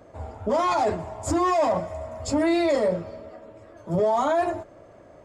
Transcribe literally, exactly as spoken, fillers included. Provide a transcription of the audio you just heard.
One, two, three, one.